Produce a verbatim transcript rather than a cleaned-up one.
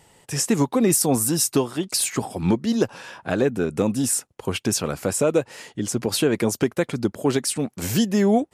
Testez vos connaissances historiques sur mobile à l'aide d'indices projetés sur la façade. Il se poursuit avec un spectacle de projection vidéo